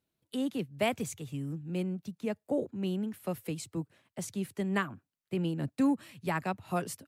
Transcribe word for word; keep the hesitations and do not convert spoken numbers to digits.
ikke, hvad det skal hedde, men de giver god mening for Facebook at skifte navn. Det mener du, Jakob Holst